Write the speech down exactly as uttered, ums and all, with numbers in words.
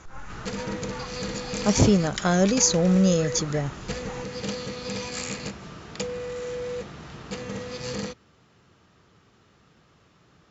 афина а алиса умнее тебя